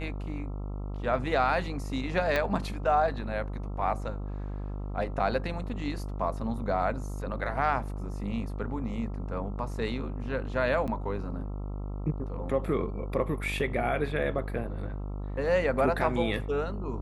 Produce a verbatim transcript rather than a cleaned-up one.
que, que a viagem em si já é uma atividade, né? Porque tu passa... A Itália tem muito disso, tu passa nos lugares cenográficos, assim, super bonito. Então o passeio já, já é uma coisa, né? Então... O próprio, o próprio chegar já é bacana, né? É, e agora tá voltando...